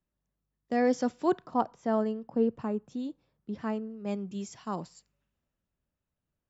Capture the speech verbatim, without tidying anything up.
there is a food court selling Kueh Pie Tee behind Mandy's house